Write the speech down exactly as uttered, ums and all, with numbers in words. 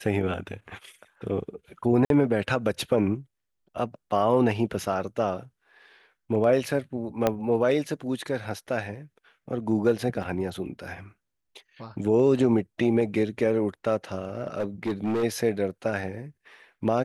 सही बात है। तो कोने में बैठा बचपन अब पाँव नहीं पसारता, मोबाइल सर पू- मोबाइल से पूछ कर हंसता है और गूगल से कहानियां सुनता है। वाह। वो जो मिट्टी में गिर कर उठता था अब गिरने से डरता है, माँ